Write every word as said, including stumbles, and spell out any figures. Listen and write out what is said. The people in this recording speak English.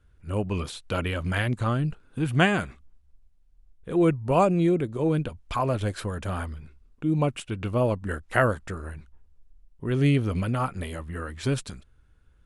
noblest study of mankind is man. It would broaden you to go into politics for a time and do much to develop your character and relieve the monotony of your existence.